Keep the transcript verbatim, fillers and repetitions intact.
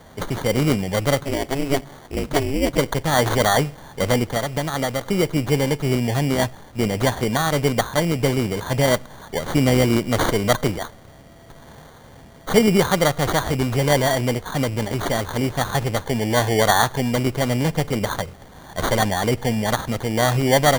استثاري المبادرة الوطنية لتنمية القطاع الزراعي، وذلك ردا على برقية جلالته المهنئة بنجاح معرض البحرين الدولي للحدائق وفيما يلي نفس البرقية. سيدي حضرة صاحب الجلالة الملك حمد بن عيسى الخليفة حفظكم الله ورعاكم ملك مملكة البحرين، السلام عليكم ورحمة الله وبركاته.